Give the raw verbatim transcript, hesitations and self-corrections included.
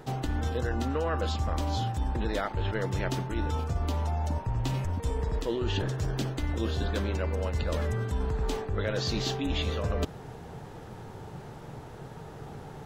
in enormous amounts into the atmosphere, and we have to breathe it. Pollution. Pollution is going to be number one killer. We're going to see species on the